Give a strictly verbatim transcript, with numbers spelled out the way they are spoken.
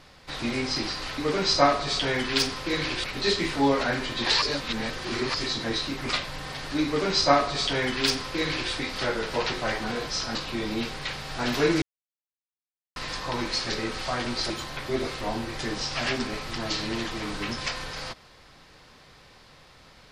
We're going to start just now, but just before I introduce uh, we're going to do some housekeeping. We, we're going to start just now, David will speak for about forty-five minutes and Q and A, and when we colleagues to identify themselves where they're from, because I don't recognise any of them in the room.